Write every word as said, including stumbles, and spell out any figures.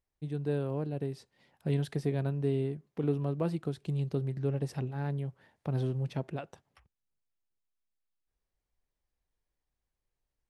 millón de dólares. Hay unos que se ganan de, pues los más básicos, quinientos mil dólares al año. Para eso es mucha plata.